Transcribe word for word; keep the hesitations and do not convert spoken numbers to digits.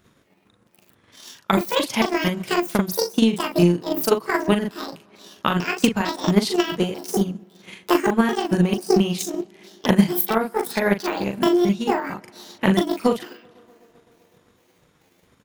Our first headline comes from C Q W in so-called Winnipeg on Occupy's initial debate at Keene, the homeland of the Métis Nation, and the historical territory of the Nehiyawak and the Dakota.